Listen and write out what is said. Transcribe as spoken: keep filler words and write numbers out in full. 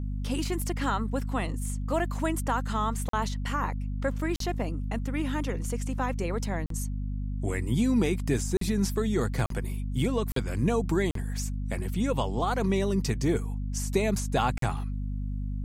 Vacations to come with Quince. Go to quince.com slash pack for free shipping and three sixty-five day returns. When you make decisions for your company, you look for the no-brainers. And if you have a lot of mailing to do, Stamps dot com